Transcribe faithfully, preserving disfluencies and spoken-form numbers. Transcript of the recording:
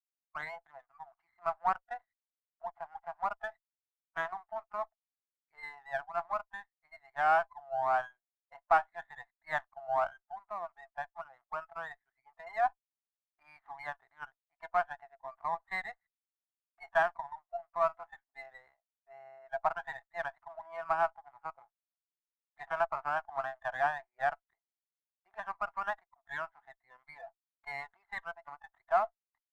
pueden traer muchísimas muertes, muchas, muchas muertes, pero en un punto eh, de algunas muertes ella llegaba como al espacio celestial, como al punto donde está con el encuentro de su siguiente vida y su vida anterior. ¿Y qué pasa? Que se encontró seres que estaban con un punto alto de, de, de la parte celestial, así como un nivel más alto que nosotros, que son las personas como las encargadas de guiarte, y que son personas que cumplieron su objetivo en vida, que dice prácticamente explicado